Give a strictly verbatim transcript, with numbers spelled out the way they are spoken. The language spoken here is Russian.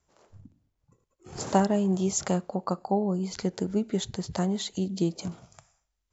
старая индийская кока кола если ты выпьешь ты станешь и детям